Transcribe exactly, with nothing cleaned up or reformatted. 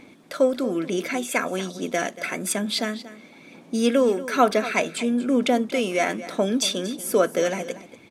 偷渡离开夏威夷的檀香山，一路靠着海军陆战队员同情所得来的